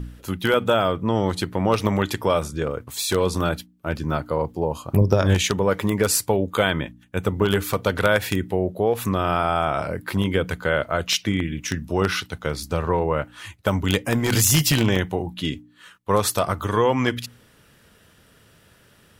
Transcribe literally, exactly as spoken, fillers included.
У тебя, да, ну, типа, можно мультикласс сделать. Все знать одинаково плохо. Ну да. У меня еще была книга с пауками. Это были фотографии пауков на... Книга такая а четыре или чуть больше, такая здоровая. Там были омерзительные пауки. Просто огромные птицы.